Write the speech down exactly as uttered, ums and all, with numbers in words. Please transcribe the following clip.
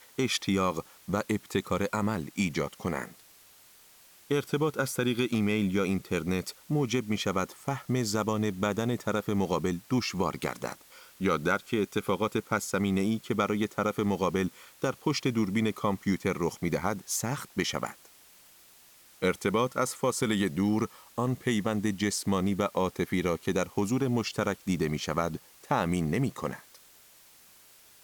اشتیاق و ابتکار عمل ایجاد کنند. ارتباط از طریق ایمیل یا اینترنت موجب می شود فهم زبان بدن طرف مقابل دشوار گردد یا درک اتفاقات پس زمینه‌ای که برای طرف مقابل در پشت دوربین کامپیوتر رخ می دهد سخت بشود. ارتباط از فاصله دور آن پیوند جسمانی و عاطفی را که در حضور مشترک دیده می شود تأمین نمی کند.